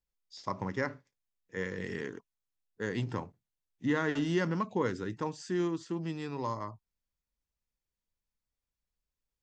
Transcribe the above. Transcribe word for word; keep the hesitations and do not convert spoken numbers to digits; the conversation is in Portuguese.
Sabe como é que é? É, é, então. E aí é a mesma coisa. Então, se, o- se o menino lá.